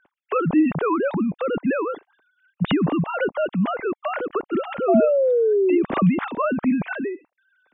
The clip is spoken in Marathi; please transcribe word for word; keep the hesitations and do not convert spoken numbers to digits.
परदेश दौऱ्याहून परतल्यावर जेव्हा भारतात माझं पारपत्र हरवलं तेव्हा मी हवालदिल झाले.